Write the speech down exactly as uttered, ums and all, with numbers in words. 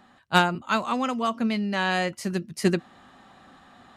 Um, I, I want to welcome in uh, to the to the